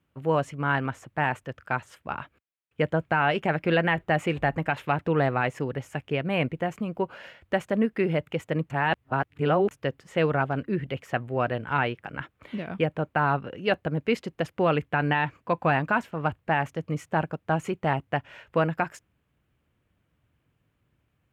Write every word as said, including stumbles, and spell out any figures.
vuosi maailmassa päästöt kasvaa. Ja tota, ikävä kyllä näyttää siltä, että ne kasvaa tulevaisuudessakin. Ja meidän pitäisi niin kuin tästä nykyhetkestä niin päästöt seuraavan yhdeksän vuoden aikana. Joo. Ja tota, jotta me pystyttäisiin puolittamaan nämä koko ajan kasvavat päästöt, niin se tarkoittaa sitä, että vuonna kaksituhatta